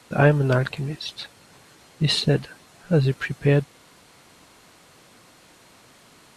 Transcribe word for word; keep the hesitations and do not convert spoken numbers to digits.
"I am an alchemist," he said as he prepared